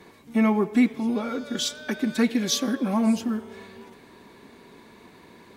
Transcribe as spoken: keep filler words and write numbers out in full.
You know, where people, uh, there's, I can take you to certain homes where